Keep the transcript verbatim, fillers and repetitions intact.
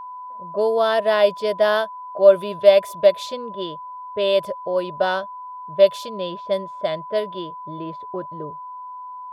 ꯒꯣꯋꯥ ꯔꯥꯏꯖ꯭ꯌꯗ ꯀꯣꯔꯕꯤꯚꯦꯛꯁ ꯚꯦꯛꯁꯤꯟꯒꯤ ꯄꯦꯗ ꯑꯣꯏꯕ ꯚꯦꯛꯁꯤꯅꯦꯁꯟ ꯁꯦꯟꯇꯔꯒꯤ ꯂꯤꯁꯠ ꯎꯠꯂꯨ꯫